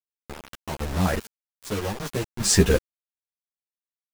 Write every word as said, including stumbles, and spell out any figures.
are alive, so long as they consider